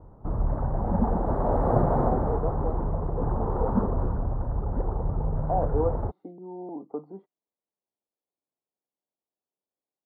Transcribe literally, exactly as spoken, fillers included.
É, eu assisti o, todos os